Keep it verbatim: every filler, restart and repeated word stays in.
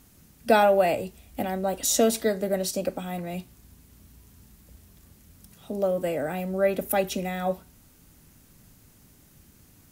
got away. And I'm, like, so scared they're going to sneak up behind me. Hello there. I am ready to fight you now.